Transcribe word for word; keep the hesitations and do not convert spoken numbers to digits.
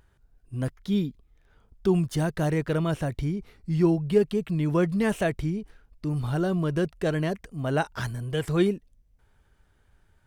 नक्की! तुमच्या कार्यक्रमासाठी योग्य केक निवडण्यासाठी तुम्हाला मदत करण्यात मला आनंदच होईल.